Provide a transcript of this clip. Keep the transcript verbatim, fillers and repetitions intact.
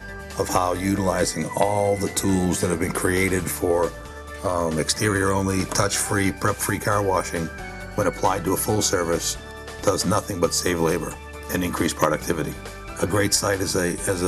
of how utilizing all the tools that have been created for um, exterior-only, touch-free, prep-free car washing, when applied to a full service, does nothing but save labor and increase productivity. A great site is a, as a